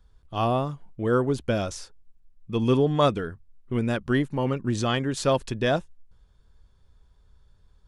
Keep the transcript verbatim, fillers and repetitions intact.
Ah, where was Bess, the little mother who in that brief moment resigned herself to death?